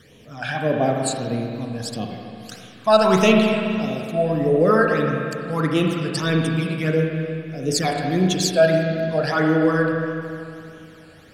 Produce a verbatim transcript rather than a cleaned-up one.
uh, have our Bible study on this topic. Father, we thank you uh, for your word, and Lord, again, for the time to be together uh, this afternoon to study, Lord, how your word